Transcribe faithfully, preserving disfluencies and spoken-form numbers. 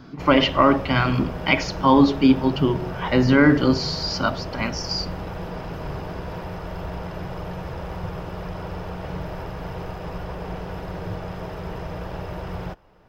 Fresh air can expose people to hazardous substances.